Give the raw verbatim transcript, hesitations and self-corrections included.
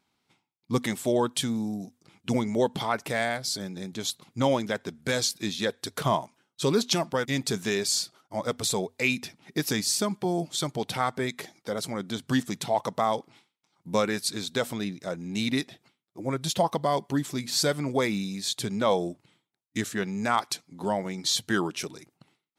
looking forward to doing more podcasts and, and just knowing that the best is yet to come. So let's jump right into this on episode eight. It's a simple, simple topic that I just want to just briefly talk about, but it's, it's definitely uh, needed. I want to just talk about briefly seven ways to know if you're not growing spiritually.